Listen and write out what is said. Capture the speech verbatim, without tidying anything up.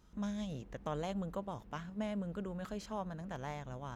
ไม่แต่ตอนแรกมึงก็บอกปะแม่มึงก็ดูไม่ค่อยชอบมันตั้งแต่แรกแล้วอะ